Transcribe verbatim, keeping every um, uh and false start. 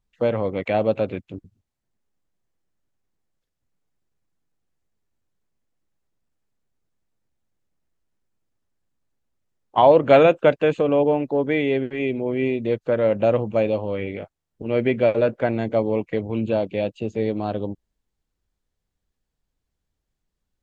फिर होगा, क्या बताते तुम। और गलत करते सो लोगों को भी ये भी मूवी देखकर डर हो पैदा होएगा। उन्हें भी गलत करने का बोल के भूल जाके अच्छे से मार्ग